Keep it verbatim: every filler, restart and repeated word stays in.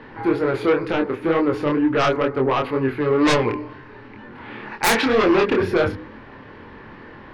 in a certain type of film that some of you guys like to watch when you're feeling lonely. Actually, in Lincoln Assessment,